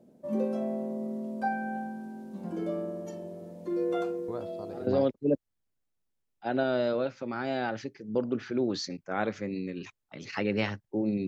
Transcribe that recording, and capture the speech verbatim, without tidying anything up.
واقف على انا زي ما ايه؟ قلت لك، انا واقفه معايا على فكره برضو الفلوس. انت عارف ان الح- الحاجه دي هتكون